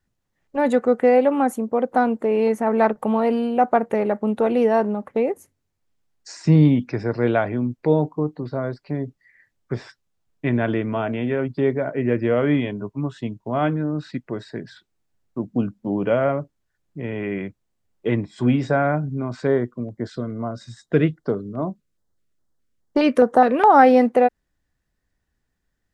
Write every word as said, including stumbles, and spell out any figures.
No, yo creo que de lo más importante es hablar como de la parte de la puntualidad, ¿no crees? Sí, que se relaje un poco. Tú sabes que, pues, en Alemania ella llega, ella lleva viviendo como cinco años y pues es su cultura. eh, en Suiza, no sé, como que son más estrictos, ¿no? Sí, total, no, ahí entra